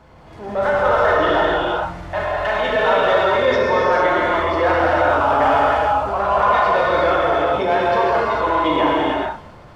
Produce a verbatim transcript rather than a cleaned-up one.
Bahkan kalau saya bilang, F N I dan Al-Qaeda ini sebuah tragedi kemanusiaan dalam agama. Orang-orang yang sudah bergabung dihancurkan ekonominya.